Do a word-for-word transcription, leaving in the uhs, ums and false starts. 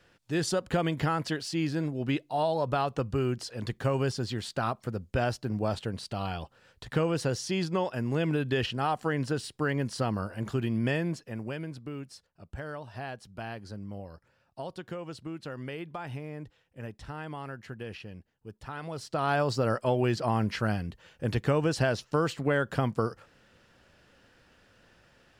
This upcoming concert season will be all about the boots, and Tecovas is your stop for the best in Western style. Tecovas has seasonal and limited edition offerings this spring and summer, including men's and women's boots, apparel, hats, bags, and more. All Tecovas boots are made by hand in a time-honored tradition with timeless styles that are always on trend. And Tecovas has first wear comfort.